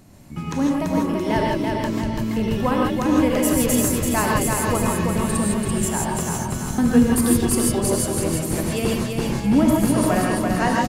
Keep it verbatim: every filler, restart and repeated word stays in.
Cuenta con el labio, el cual cubre las especies vitales cuando no son utilizadas. Cuando el mosquito se posa sobre nuestra piel, muestra su aparato bucal